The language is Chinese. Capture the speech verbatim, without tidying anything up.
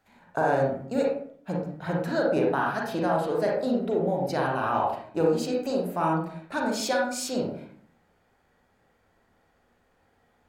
呃，因为很很特别嘛，他提到说，在印度孟加拉哦，有一些地方他们相信